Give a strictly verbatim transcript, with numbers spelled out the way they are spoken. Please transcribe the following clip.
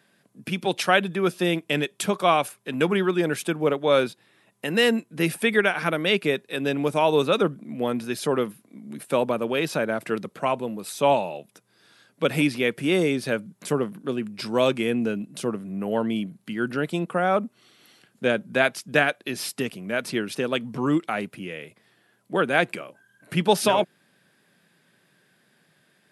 people tried to do a thing and it took off and nobody really understood what it was. And then they figured out how to make it. And then with all those other ones, they sort of fell by the wayside after the problem was solved. But hazy I P As have sort of really drug in the sort of normie beer drinking crowd. That that's that is sticking. That's here to stay. Like Brute I P A. Where'd that go? People saw... No.